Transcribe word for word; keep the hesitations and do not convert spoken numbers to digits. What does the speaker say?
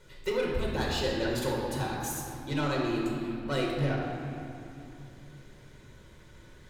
They would have put that shit in their historical texts. You know what I mean? Like, yeah.